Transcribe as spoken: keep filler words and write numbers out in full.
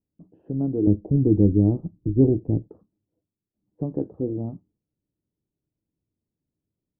Chemin de la Combe d'Azard, zéro quatre, cent quatre-vingts